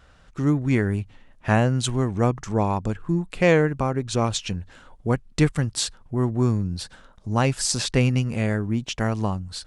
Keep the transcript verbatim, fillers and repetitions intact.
grew weary, hands were rubbed raw, but who cared about exhaustion? What difference were wounds? Life-sustaining air reached our lungs.